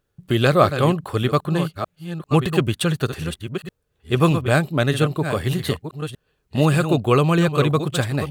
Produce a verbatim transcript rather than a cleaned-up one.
ପିଲାର ଆକାଉଣ୍ଟ ଖୋଲିବାକୁ ନେଇ ମୁଁ ଟିକେ ବିଚଳିତ ଥିଲି ଏବଂ ବ୍ୟାଙ୍କ ମ୍ୟାନେଜରଙ୍କୁ କହିଲି ଯେ ମୁଁ ଏହାକୁ ଗୋଳମାଳିଆ କରିବାକୁ ଚାହେଁ ନାହିଁ।